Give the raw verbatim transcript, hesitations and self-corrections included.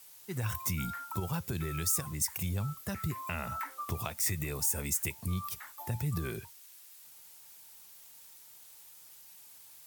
Chez Darty, pour appeler le service client, tapez un. Pour accéder au service technique, tapez deux.